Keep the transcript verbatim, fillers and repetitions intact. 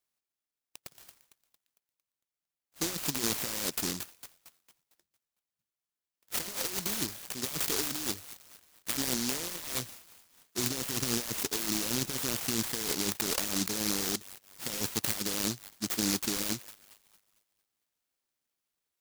Who else to give a shout out to? Shout out A D. Congrats to A D. I know Noah is going to say congrats to A D. I think that's not team favorite was the um, Dwayne Wade. That was Chicago one between the two of them.